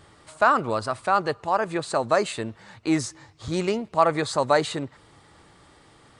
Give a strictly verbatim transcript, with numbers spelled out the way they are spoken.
found was, I found that part of your salvation is healing, part of your salvation